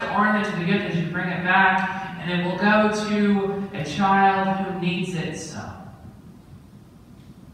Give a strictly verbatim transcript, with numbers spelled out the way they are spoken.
orange into the gift as you bring it back, and it will go to a child who needs it so.